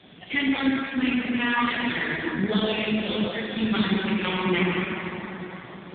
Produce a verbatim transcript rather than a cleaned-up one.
Ten months later now,